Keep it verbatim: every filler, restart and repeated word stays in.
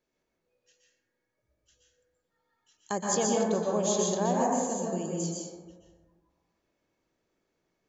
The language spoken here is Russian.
А тем, кто больше нравится быть.